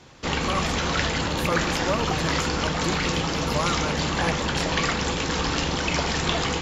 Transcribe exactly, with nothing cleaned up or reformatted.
focus well attention on deepening environmental knowledge.